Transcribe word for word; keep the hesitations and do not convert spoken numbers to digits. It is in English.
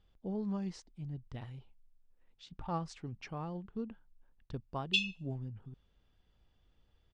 Almost in a day, she passed from childhood to budding womanhood.